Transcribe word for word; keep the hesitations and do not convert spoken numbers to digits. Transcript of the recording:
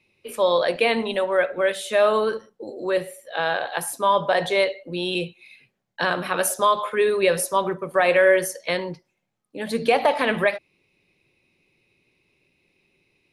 Again, you know, we're, we're a show with uh, a small budget. We um, have a small crew. We have a small group of writers. And, you know, to get that kind of recognition